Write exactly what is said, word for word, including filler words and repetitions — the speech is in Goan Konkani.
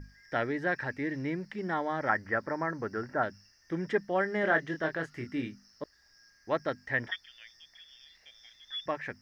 दस्तावेजा खातीर नेमकी नांवां राज्या प्रमाण बदलतात, तुमचें पोरणे राज्य ताका स्थिती वा तथ्यांची शकता.